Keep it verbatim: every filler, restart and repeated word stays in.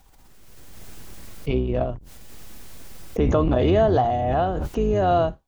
Thì, ờ, thì tôi nghĩ á là á cái, ơ